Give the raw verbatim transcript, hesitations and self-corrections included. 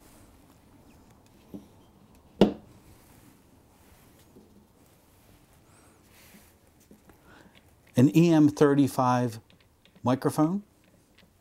An E M thirty-five microphone.